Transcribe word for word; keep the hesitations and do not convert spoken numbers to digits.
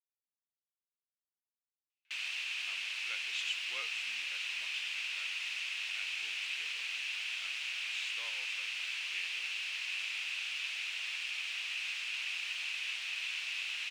Um, like, let's just work through as much as we can and grow together and start off as weirdos.